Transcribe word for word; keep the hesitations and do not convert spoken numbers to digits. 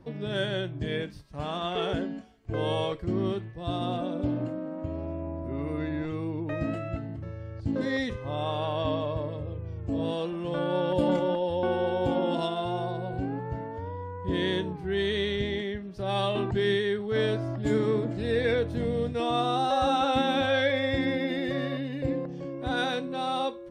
Then it's time for goodbye to you, sweetheart. Aloha. In dreams I'll be with you, dear, tonight.